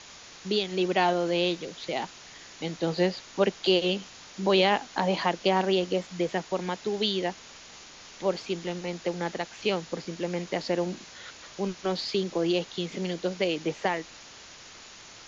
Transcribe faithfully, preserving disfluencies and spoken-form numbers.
bien librado de ello, o sea, entonces, ¿por qué voy a, a dejar que arriesgues de esa forma tu vida por simplemente una atracción, por simplemente hacer un, unos cinco, diez, quince minutos de, de salto?